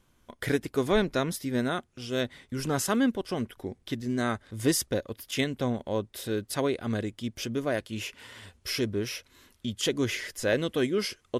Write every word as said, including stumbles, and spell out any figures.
Krytykowałem tam Stevena, że już na samym początku, kiedy na wyspę odciętą od całej Ameryki przybywa jakiś przybysz i czegoś chce, no to już od